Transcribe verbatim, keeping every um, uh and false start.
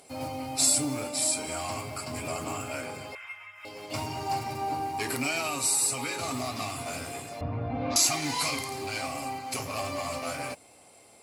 सूरज से आंख मिलाना है, एक नया सवेरा लाना है, संकल्प नया दोहराना है।